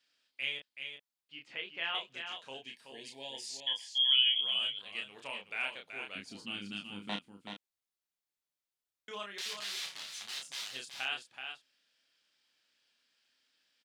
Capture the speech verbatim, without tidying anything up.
and and you take you out take the Jacoby Criswell run. Again, we're talking backup quarterbacks. This is not even that far. two hundred, two hundred. His pass, pass.